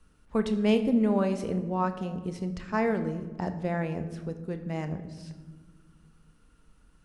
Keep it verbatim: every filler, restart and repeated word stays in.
For to make a noise in walking is entirely at variance with good manners.